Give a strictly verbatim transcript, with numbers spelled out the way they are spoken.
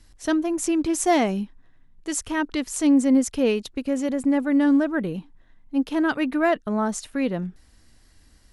Something seemed to say, "This captive sings in his cage because it has never known liberty, and cannot regret a lost freedom."